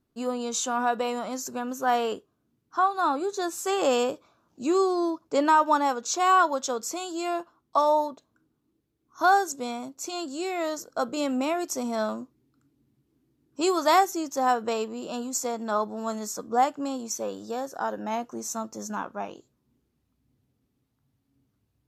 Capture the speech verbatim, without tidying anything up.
you and you're showing her baby on Instagram. It's like, hold on, you just said you did not want to have a child with your ten-year-old husband, ten years of being married to him. He was asking you to have a baby, and you said no. But when it's a black man, you say yes, automatically something's not right.